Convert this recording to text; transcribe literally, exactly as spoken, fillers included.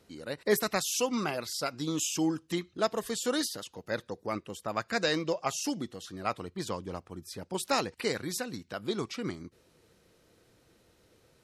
è stata sommersa di insulti. La professoressa ha scoperto quanto stava accadendo, ha subito segnalato l'episodio alla polizia postale, che è risalita velocemente